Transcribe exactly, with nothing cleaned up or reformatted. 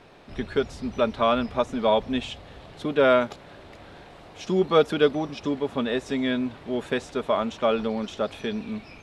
gekürzten Platanen passen überhaupt nicht zu der Stube, zu der guten Stube von Essingen, wo feste Veranstaltungen stattfinden.